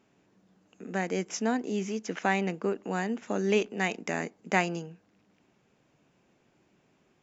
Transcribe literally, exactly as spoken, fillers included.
but it's not easy to find a good one for late night di dining